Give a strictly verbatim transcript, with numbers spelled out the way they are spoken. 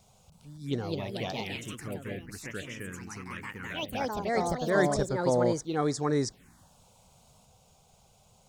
you know, you know like, like yeah, yeah, anti-COVID restrictions and like, you know, very, very typical. Very typical. You know, he's one of these, you know, he's one of these